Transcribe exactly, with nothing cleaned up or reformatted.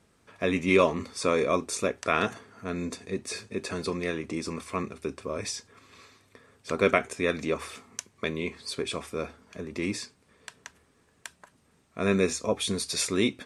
L E D on, so I'll select that, and it, it turns on the L E Ds on the front of the device. So I'll go back to the L E D off menu, switch off the L E Ds. And then there's options to sleep.